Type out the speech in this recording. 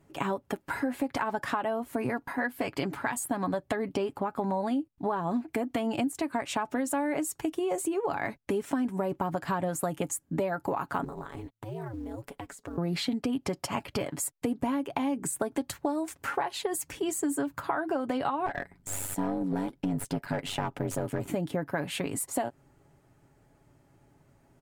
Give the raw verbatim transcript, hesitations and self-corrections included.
out the perfect avocado for your perfect impress them on the third date guacamole? Well, good thing Instacart shoppers are as picky as you are. They find ripe avocados like it's their guac on the line. They are milk expiration date detectives. They bag eggs like the twelve precious pieces of cargo they are. So let Instacart shoppers overthink your groceries. So